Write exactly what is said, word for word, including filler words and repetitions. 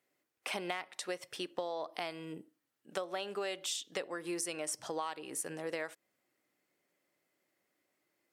connect with people, and the language that we're using is Pilates, and they're there